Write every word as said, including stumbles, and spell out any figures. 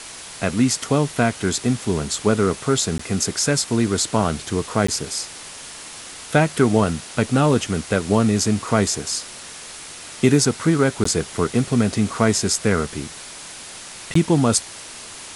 At least twelve factors influence whether a person can successfully respond to a crisis. Factor one. Acknowledgement that one is in crisis. It is a prerequisite for implementing crisis therapy. People must